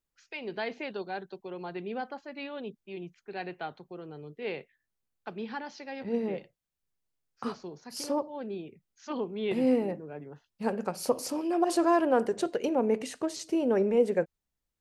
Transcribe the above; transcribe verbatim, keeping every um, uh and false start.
スペインの大聖堂があるところまで見渡せるようにっていう風に作られたところなので、見晴らしが良くええ。て、そうあ、そう、先のそ、方に、そう見えるっていうええ。のがあります。いや、なんかそ、そんな場所があるなんて、ちょっと今メキシコシティのイメージが